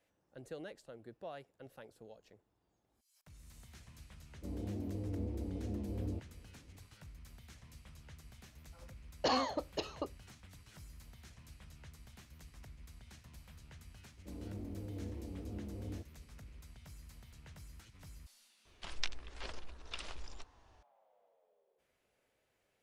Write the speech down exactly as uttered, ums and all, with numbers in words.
Until next time, goodbye and thanks for watching.